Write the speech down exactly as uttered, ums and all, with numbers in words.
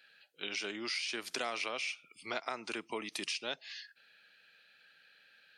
że już się wdrażasz w meandry polityczne.